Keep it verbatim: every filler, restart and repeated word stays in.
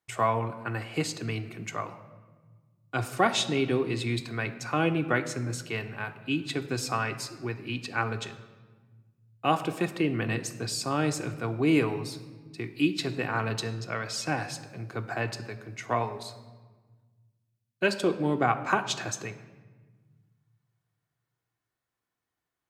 control and a histamine control. A fresh needle is used to make tiny breaks in the skin at each of the sites with each allergen. After fifteen minutes, the size of the wheals to each of the allergens are assessed and compared to the controls. Let's talk more about patch testing.